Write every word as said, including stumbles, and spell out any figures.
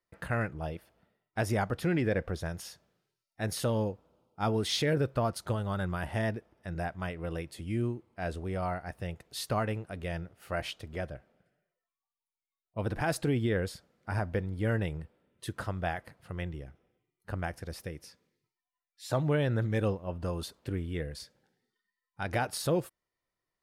current life as the opportunity that it presents. And so I will share the thoughts going on in my head, and that might relate to you, as we are, I think, starting again fresh together. Over the past three years, I have been yearning to come back from India, come back to the States. Somewhere in the middle of those three years, I got so